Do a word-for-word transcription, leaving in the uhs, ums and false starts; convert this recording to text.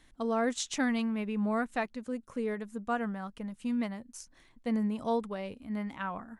A large churning may be more effectively cleared of the buttermilk in a few minutes than in the old way in an hour.